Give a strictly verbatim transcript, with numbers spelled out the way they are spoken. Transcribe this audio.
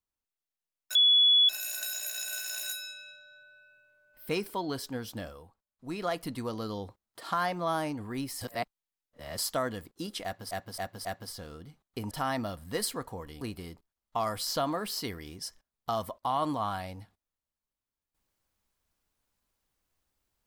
Faithful listeners know we like to do a little timeline reset at the start of each episode. In time of this recording, we completed our summer series of online